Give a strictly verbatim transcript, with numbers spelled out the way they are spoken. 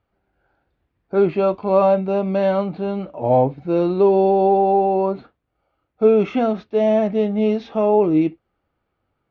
Who shall climb the mountain of the Lord? Who shall stand in his holy